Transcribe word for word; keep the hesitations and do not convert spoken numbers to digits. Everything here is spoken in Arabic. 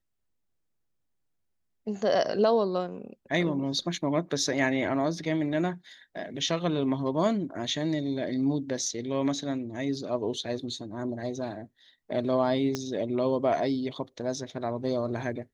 انت لا والله. ايوه ما بسمعش مهرجانات، بس يعني انا قصدي كمان ان انا آه، بشغل المهرجان عشان ال- المود، بس اللي هو مثلا عايز ارقص، عايز مثلا اعمل، عايز أ- اللي هو عايز اللي هو بقى اي خبط لازق في العربيه ولا حاجه.